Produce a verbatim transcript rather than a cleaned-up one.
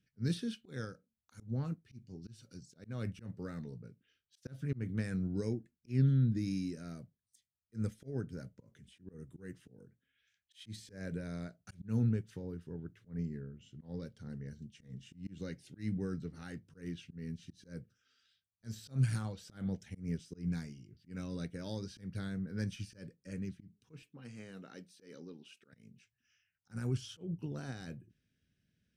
And this is where I want people, this is, I know I jump around a little bit. Stephanie McMahon wrote in the, uh, in the forward to that book, and she wrote a great forward. She said, uh, I've known Mick Foley for over twenty years, and all that time he hasn't changed. She used like three words of high praise for me, and she said, and somehow simultaneously naive, you know, like all at the same time. And then she said, and if he pushed my hand, I'd say a little strange. And I was so glad